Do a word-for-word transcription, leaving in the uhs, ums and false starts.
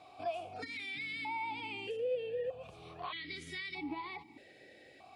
I decided that